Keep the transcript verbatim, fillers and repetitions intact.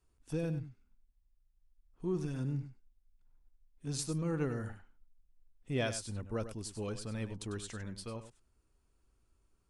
Then, who then is the murderer? He asked in a breathless voice, unable to restrain himself.